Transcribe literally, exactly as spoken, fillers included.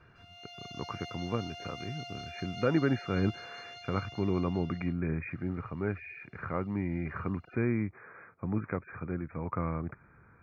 לא כזה כמובן לצערי, של דני בן ישראל, שהלך אתמול לעולמו בגיל שבעים וחמש, אחד מחלוצי המוזיקה הפסיכדלית והרוק המתקדם.